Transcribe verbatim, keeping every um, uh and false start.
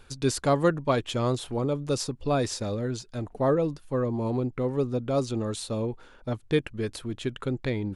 discovered by chance one of the supply sellers and quarreled for a moment over the dozen or so of titbits which it contained.